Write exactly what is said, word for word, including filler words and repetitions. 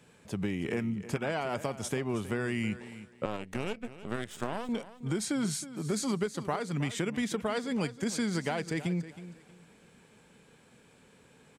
to be. And today I, I thought the stable was very uh, good, very strong. This is this is a bit surprising to me. Should it be surprising? Like, this is a guy taking